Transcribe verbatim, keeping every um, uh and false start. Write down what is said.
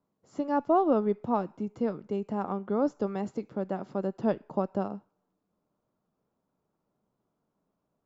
Singapore will report detailed data on gross domestic product for the third quarter